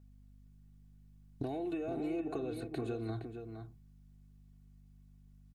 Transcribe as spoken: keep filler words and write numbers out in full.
Ne oldu ya? Niye bu kadar sıktın canına?